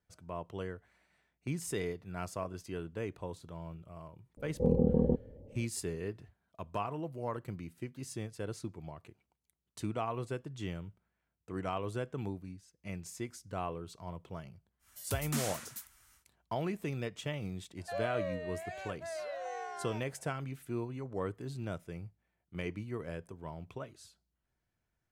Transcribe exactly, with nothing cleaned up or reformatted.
basketball player. He said, and I saw this the other day posted on um, Facebook, he said a bottle of water can be fifty cents at a supermarket, two dollars at the gym, three dollars at the movies, and six dollars on a plane. Same water. Only thing that changed its value was the place. So next time you feel your worth is nothing, maybe you're at the wrong place.